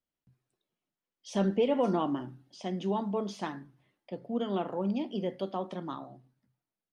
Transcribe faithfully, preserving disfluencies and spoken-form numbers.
Sant Pere bon home, Sant Joan bon sant, que curen la ronya i de tot altre mal.